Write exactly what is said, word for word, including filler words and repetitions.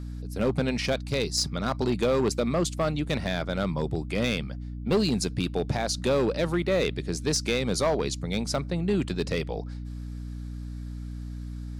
It's an open and shut case. Monopoly Go is the most fun you can have in a mobile game. Millions of people pass Go every day because this game is always bringing something new to the table.